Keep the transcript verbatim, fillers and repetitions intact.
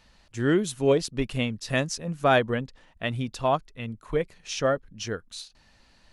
Drew's voice became tense and vibrant, and he talked in quick, sharp jerks.